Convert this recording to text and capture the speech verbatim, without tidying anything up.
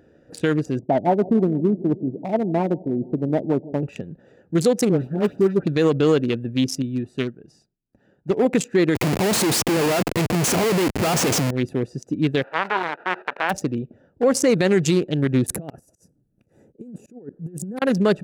services by allocating resources automatically to the network function, resulting in high service availability of the V C U service. The orchestrator can also scale up and consolidate processing resources to either handle increased capacity or save energy and reduce costs. In short, there's not as much